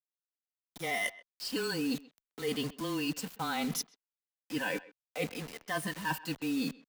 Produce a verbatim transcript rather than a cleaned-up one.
get chili bleeding bluey to find, you know, it, it doesn't have to be